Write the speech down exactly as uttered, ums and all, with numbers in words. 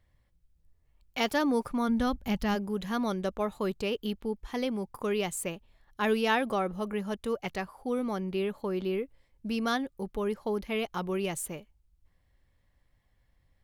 এটা মুখমণ্ডপ এটা গুধামণ্ডপৰ সৈতে ই পূবফালে মুখ কৰি আছে আৰু ইয়াৰ গৰ্ভগৃহটো এটা শুৰ মন্দিৰ শৈলীৰ বিমান উপৰিসৌধেৰে আৱৰি আছে।